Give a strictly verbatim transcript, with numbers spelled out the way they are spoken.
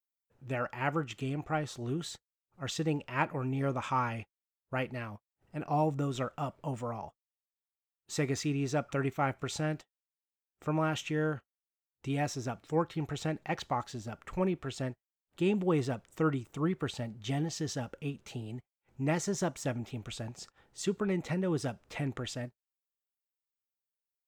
their average game price loose are sitting at or near the high right now, and all of those are up overall. Sega C D is up thirty-five percent from last year, D S is up fourteen percent, Xbox is up twenty percent, Game Boy is up thirty-three percent, Genesis up eighteen percent, N E S is up seventeen percent, Super Nintendo is up ten percent,